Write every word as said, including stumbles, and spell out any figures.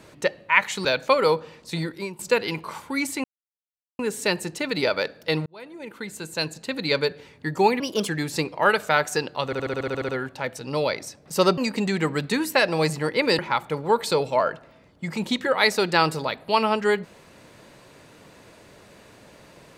to actually that photo, so you're instead increasing the sensitivity of it. And when you increase the sensitivity of it, you're going to be introducing artifacts and other, other types of noise. So the thing you can do to reduce that noise in your image, you have to work so hard. You can keep your I S O down to like one hundred.